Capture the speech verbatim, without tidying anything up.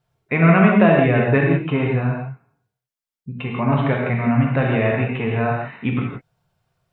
En una mentalidad de riqueza, y que conozcas que en una mentalidad de riqueza y